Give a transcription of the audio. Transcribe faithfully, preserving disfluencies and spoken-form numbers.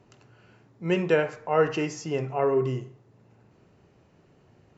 MINDEF, R J C and R O D